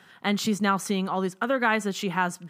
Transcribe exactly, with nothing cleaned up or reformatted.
And she's now seeing all these other guys that she has